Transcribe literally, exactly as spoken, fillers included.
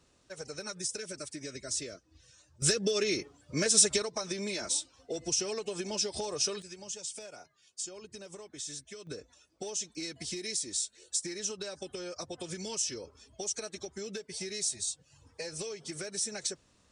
Δεν αντιστρέφεται αυτή η διαδικασία. Δεν μπορεί μέσα σε καιρό πανδημίας, όπου σε όλο το δημόσιο χώρο, σε όλη τη δημόσια σφαίρα, σε όλη την Ευρώπη συζητιόνται πώς οι επιχειρήσεις στηρίζονται από το, από το δημόσιο, πώς κρατικοποιούνται επιχειρήσεις, εδώ η κυβέρνηση να ξεπεράσει.